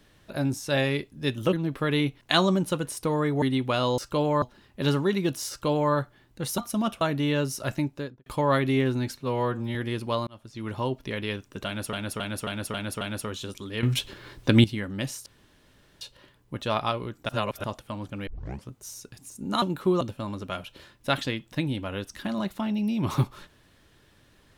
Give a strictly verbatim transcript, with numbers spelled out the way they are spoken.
and say it looks really pretty. Elements of its story work really well. Score, it has a really good score. There's not so much ideas. I think that the core idea isn't explored nearly as well enough as you would hope. The idea that the dinosaur, dinosaur, dinosaur, dinosaur, dinosaur, dinosaurs just lived. The meteor missed, which I, I, would, I, thought, I thought the film was going to be. It's it's not cool that the film is about. It's actually, thinking about it, it's kind of like Finding Nemo.